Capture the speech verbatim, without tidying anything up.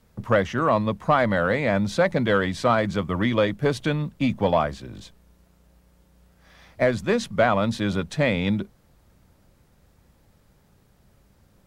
Pressure on the primary and secondary sides of the relay piston equalizes. As this balance is attained,